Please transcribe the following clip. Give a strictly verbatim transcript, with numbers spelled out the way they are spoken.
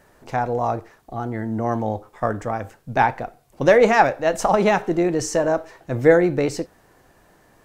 catalog on your normal hard drive backup. Well, there you have it. That's all you have to do to set up a very basic